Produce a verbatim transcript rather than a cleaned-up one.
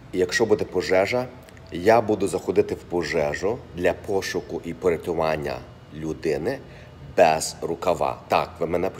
Якщо буде пожежа, я буду заходити в пожежу для пошуку і порятування людини без рукава. Так, ви мене почули.